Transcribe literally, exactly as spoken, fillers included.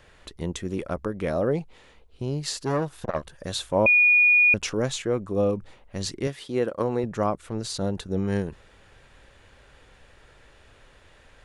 into the upper gallery, he still felt as far from the terrestrial globe as if he had only dropped from the sun to the moon.